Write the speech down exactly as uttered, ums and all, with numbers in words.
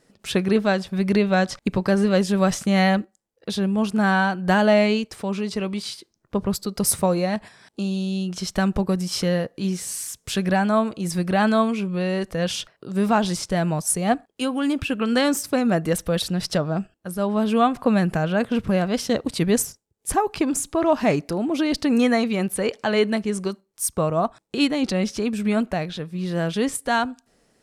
przegrywać, wygrywać i pokazywać, że właśnie, że można dalej tworzyć, robić po prostu to swoje i gdzieś tam pogodzić się i z przegraną, i z wygraną, żeby też wyważyć te emocje. I ogólnie przeglądając twoje media społecznościowe, zauważyłam w komentarzach, że pojawia się u ciebie całkiem sporo hejtu, może jeszcze nie najwięcej, ale jednak jest go sporo i najczęściej brzmi on tak, że wizażysta